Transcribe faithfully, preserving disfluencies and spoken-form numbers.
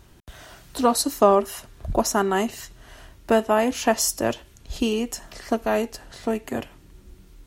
Dros y ffordd, gwasanaeth, byddai'r rhestr, hyd, llygaid, Lloegr.